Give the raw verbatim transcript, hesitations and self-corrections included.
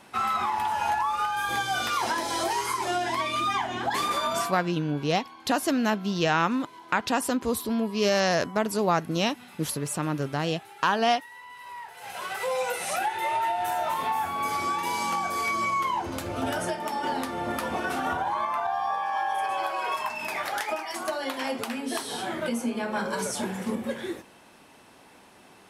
Sławiej mówię. Czasem nawijam, a czasem po prostu mówię bardzo ładnie. Już sobie sama dodaję, ale... Que se llama Astral Poop.